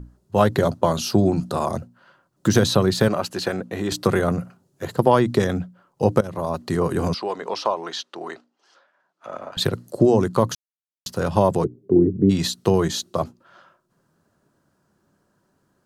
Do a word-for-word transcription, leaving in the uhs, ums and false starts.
vaikeampaan suuntaan. Kyseessä oli sen asti sen historian ehkä vaikein operaatio, johon Suomi osallistui. Siellä kuoli kaksitoista ja haavoittui viisitoista.